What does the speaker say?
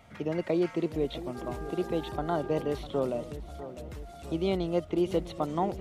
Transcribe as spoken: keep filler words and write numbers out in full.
இது வந்து கையை திருப்பி வச்சு பண்ணுறோம். திருப்பி வச்சு பண்ணால் அது பேர் ரெஸ்ட் ரோலர். இதையும் நீங்கள் த்ரீ செட்ஸ் பண்ணோம்.